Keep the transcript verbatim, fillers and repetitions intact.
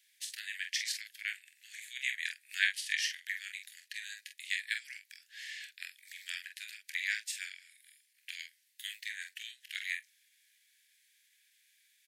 Dostaneme čísla, ktoré mnohých udivia. Najčastejšie obývaný kontinent je Európa. A my máme teda prijať do kontinentu, ktorý je